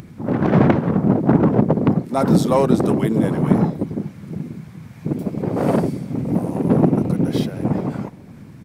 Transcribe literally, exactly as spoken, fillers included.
Not as loud as the wind anyway.